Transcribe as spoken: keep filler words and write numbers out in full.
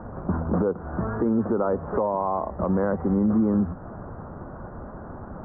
the things that I saw American Indians